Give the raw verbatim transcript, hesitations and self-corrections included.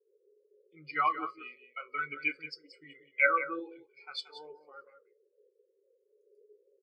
In geography, I learned the difference between arable and pastoral farming.